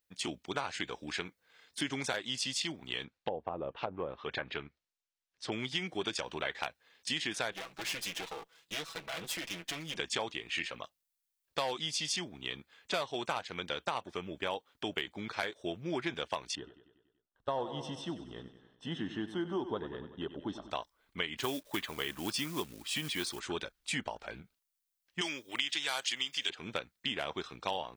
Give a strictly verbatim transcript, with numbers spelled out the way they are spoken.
就不纳税的呼声，最终在一七七五年爆发了叛乱和战争。从英国的角度来看，即使在两个世纪之后，也很难确定争议的焦点是什么。到一七七五年，战后大臣们的大部分目标都被公开或默认地放弃了。到一七七五年，即使是最乐观的人也不会想到，美洲会成为罗金厄姆勋爵所说的聚宝盆。用武力镇压殖民地的成本必然会很高昂，